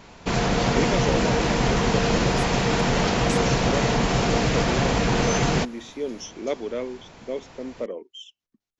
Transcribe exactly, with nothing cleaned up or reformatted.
Condicions laborals dels camperols.